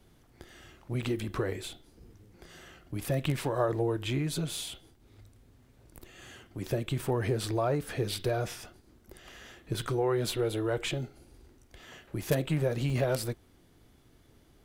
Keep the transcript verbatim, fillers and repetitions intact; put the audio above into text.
We give you praise. We thank you for our Lord Jesus. We thank you for his life, his death, his glorious resurrection. We thank you that he has the